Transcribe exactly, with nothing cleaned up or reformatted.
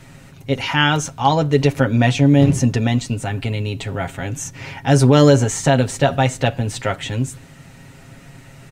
It has all of the different measurements and dimensions I'm going to need to reference, as well as a set of step-by-step instructions.